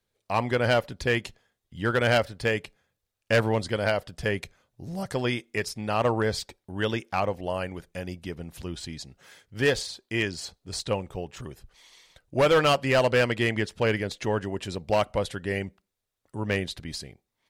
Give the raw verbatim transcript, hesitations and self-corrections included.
I'm going to have to take, you're going to have to take, everyone's going to have to take. Luckily, it's not a risk really out of line with any given flu season. This is the stone cold truth. Whether or not the Alabama game gets played against Georgia, which is a blockbuster game, remains to be seen.